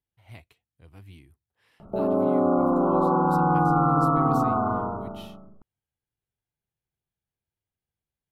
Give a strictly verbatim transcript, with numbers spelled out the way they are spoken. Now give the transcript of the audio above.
heck of a view. That view, of course, was a massive conspiracy, which